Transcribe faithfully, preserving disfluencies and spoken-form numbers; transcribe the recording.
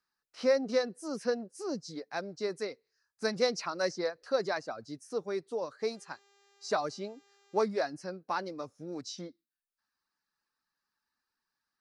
天天自称自己 M J Z， 整天抢那些特价小鸡，吃灰做黑产，小心我远程把你们服务器。